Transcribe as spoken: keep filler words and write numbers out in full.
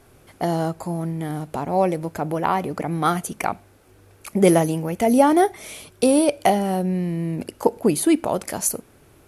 eh, con parole, vocabolario, grammatica della lingua italiana e ehm, co- qui sui podcast